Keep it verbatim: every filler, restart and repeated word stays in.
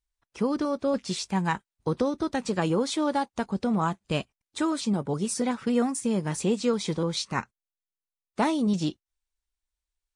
共同統治したが、弟たちが幼少だったこともあって、長子のボギスラフよんせいが政治を主導した。第二次